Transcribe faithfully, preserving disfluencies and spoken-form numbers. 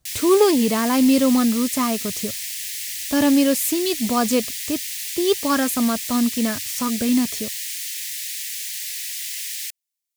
ठुलो हिरालाई मेरो मन रुचाएको थियो, तर मेरो सीमित बजेट त्यति परसम्म तन्किन सक्दैन थियो।